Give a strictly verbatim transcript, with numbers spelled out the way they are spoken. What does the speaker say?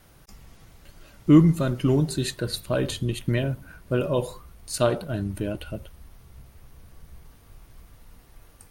Irgendwann lohnt sich das Feilschen nicht mehr, weil auch Zeit einen Wert hat.